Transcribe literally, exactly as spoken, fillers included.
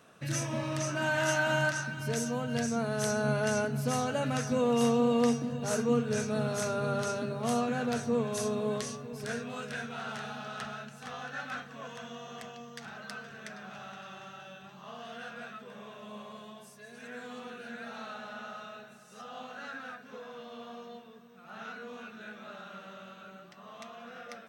سلم لمن سالمكم حرب لمن حاربكم سلم لمن سالمكم حرب لمن حاربكم سلم لمن سالمكم حرب لمن حاربكم